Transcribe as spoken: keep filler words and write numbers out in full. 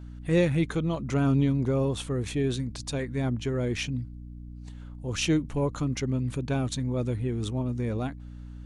Here he could not drown young girls for refusing to take the abjuration, or shoot poor countrymen for doubting whether he was one of the elect.